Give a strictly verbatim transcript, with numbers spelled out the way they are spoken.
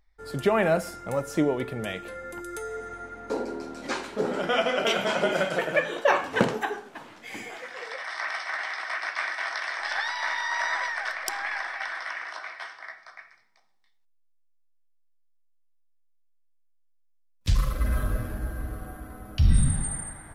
So join us and let's see what we can make.